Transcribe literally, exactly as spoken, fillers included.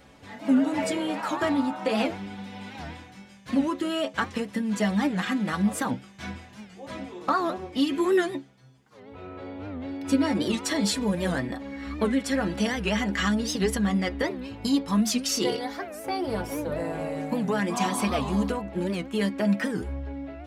궁금증이 커가는 이때 모두의 앞에 등장한 한 남성. 아, 이분은 지난 이천십오 년 오늘처럼 대학의 한 강의실에서 만났던 이범식 씨. 학생이었어요. 공부하는 자세가 유독 눈에 띄었던 그